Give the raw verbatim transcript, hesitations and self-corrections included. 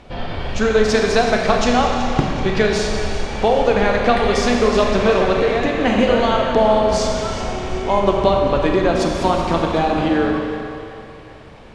Drew, they said, is that McCutcheon up? Because Bolden had a couple of singles up the middle, but they didn't hit a lot of balls on the button, but they did have some fun coming down here